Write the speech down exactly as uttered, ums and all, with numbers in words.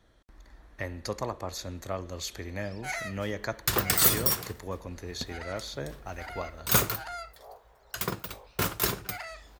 En tota la part central dels Pirineus no hi ha cap condició que puga considerar-se adequada.